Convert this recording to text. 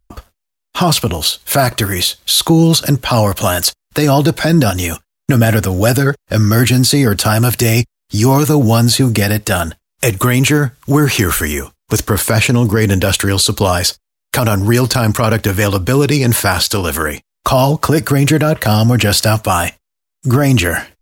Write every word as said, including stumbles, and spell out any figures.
Hospitals, factories, schools, and power plants, they all depend on you. No matter the weather, emergency, or time of day, you're the ones who get it done. At Grainger, we're here for you with professional-grade industrial supplies. Count on real-time product availability and fast delivery. Call, click Grainger dot com, or just stop by. Grainger,